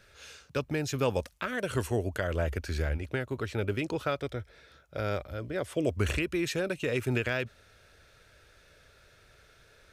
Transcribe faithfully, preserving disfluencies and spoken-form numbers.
dat mensen wel wat aardiger voor elkaar lijken te zijn. Ik merk ook als je naar de winkel gaat dat er uh, uh, ja, volop begrip is. Hè, dat je even in de rij